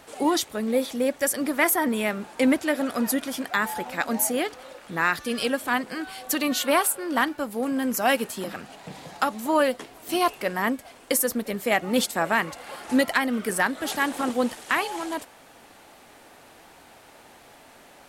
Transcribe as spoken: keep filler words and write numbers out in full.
Ursprünglich lebt es in Gewässernähe im mittleren und südlichen Afrika und zählt, nach den Elefanten, zu den schwersten landbewohnenden Säugetieren. Obwohl Pferd genannt, ist es mit den Pferden nicht verwandt. Mit einem Gesamtbestand von rund hundert